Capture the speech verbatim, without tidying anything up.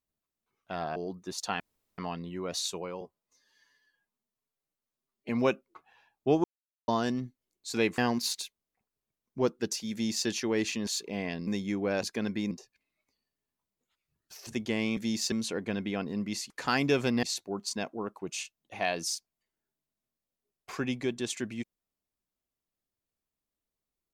uh, this time on U S soil. And what what was fun? So they've announced what the T V situation is, and in the U S going to be. The game V Sims are going to be on N B C, kind of a sports network, which has pretty good distribution.